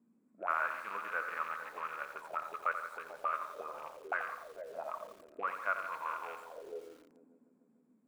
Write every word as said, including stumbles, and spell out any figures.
Uh, you can look at that video. I'm not going to go into that this time. Suffice to say, we'll dive into it. Point having on our roll.